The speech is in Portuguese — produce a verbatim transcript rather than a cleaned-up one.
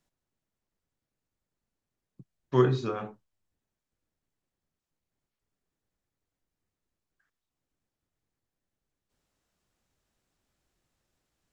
Pois é.